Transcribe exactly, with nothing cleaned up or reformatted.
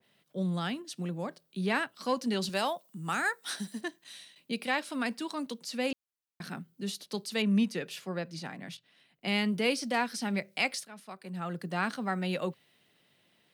online, is een moeilijk woord. Ja, grotendeels wel, maar je krijgt van mij toegang tot twee dagen. Dus tot twee meetups voor webdesigners. En deze dagen zijn weer extra vakinhoudelijke dagen, waarmee je ook